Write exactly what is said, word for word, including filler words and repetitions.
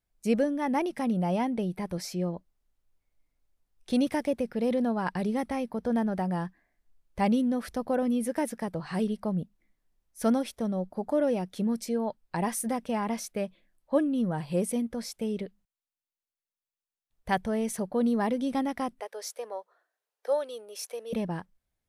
自分が何かに悩んでいたとしよう。気にかけてくれるのはありがたいことなのだが、他人の懐にずかずかと入り込み、その人の心や気持ちを荒らすだけ荒らして本人は平然としている。たとえそこに悪気がなかったとしても、当人にしてみれば